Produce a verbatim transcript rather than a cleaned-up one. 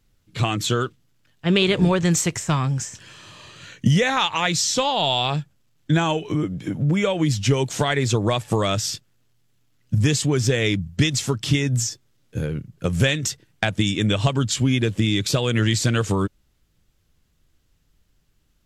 concert. I made it more than six songs. Yeah, I saw. Now, we always joke Fridays are rough for us. This was a Bids for Kids uh, event at the in the Hubbard Suite at the Xcel Energy Center for